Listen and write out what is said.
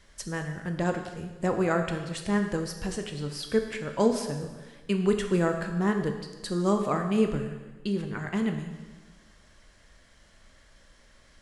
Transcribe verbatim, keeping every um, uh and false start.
manner, undoubtedly, that we are to understand those passages of Scripture also in which we are commanded to love our neighbor, even our enemy.